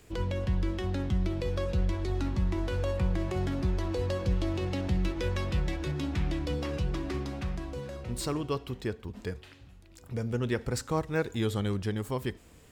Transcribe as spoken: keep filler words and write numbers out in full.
Un saluto a tutti e a tutte. Benvenuti a Press Corner, io sono Eugenio Fofi